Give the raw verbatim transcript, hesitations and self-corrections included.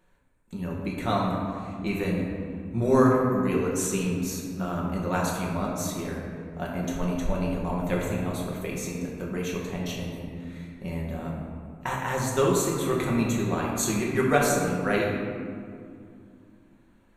you know, become even more real, it seems, um, in the last few months here uh, in twenty twenty, along with everything else we're facing, the, the racial tension. And um, as those things were coming to light, so you're wrestling, right?